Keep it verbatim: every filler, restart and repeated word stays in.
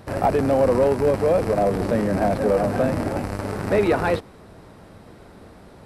I didn't know what a Rolls Royce was when I was a senior in high school, I don't think. Maybe a high school.